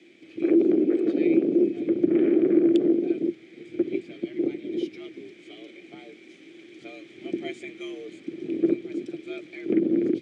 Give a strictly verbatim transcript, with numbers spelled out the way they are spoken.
Everybody in the struggle. So, so if one person goes, one person comes up, everybody